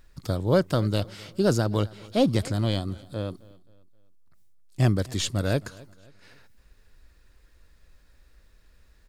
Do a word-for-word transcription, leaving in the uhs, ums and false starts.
voltam, de igazából egyetlen olyan ö, embert ismerek,